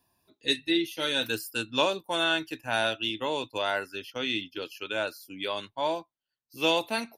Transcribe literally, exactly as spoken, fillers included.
عده‌ای شاید استدلال کنند که تغییرات و ارزش‌های ایجاد شده از سوی آنها ذاتاً